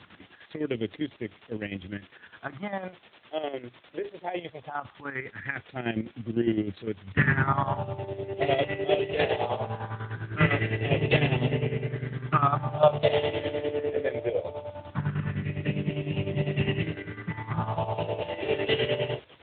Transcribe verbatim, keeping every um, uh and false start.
sort of acoustic arrangement. Again, um, this is how you can cosplay a halftime groove. So it's down, up, up, down, up, up, down, and then build.